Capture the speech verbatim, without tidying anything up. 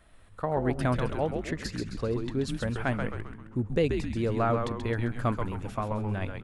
Carl recounted all the tricks he had played to his friend Heinrich, who begged to be allowed to bear him company the following night.